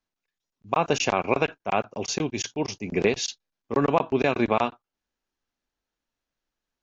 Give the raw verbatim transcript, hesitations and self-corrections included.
Va deixar redactat el seu discurs d'ingrés, però no va poder arribar